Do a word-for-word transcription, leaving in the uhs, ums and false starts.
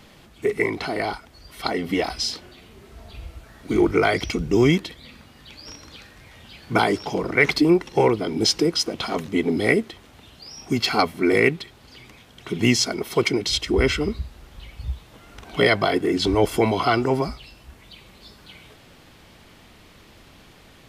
the entire five years. We would like to do it by correcting all the mistakes that have been made, which have led to this unfortunate situation whereby there is no formal handover.